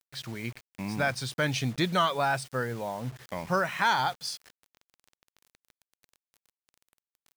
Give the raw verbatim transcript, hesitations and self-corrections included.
next week. Mm. So that suspension did not last very long. Oh. Perhaps